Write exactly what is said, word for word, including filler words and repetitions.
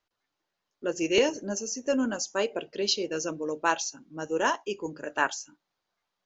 Les idees necessiten un espai per créixer i desenvolupar-se, madurar i concretar-se.